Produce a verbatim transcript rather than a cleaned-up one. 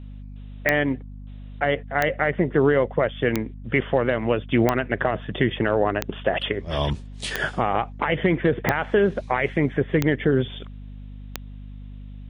And I, I, I think the real question before them was, do you want it in the Constitution or want it in statute? Um, uh, I think this passes. I think the signatures